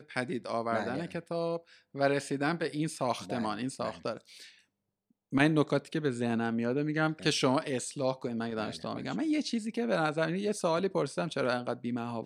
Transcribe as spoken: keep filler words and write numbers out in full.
پدید آوردن بله. کتاب و رسیدن به این ساختمان بله. این ساختار بله. من نکاتی که به ذهنم میاد میگم بله. که شما اصلاح کنید. من یادم اشتباه میگم. من یه چیزی که به نظر یه سوالی پرسیدم چرا انقدر بی‌محابا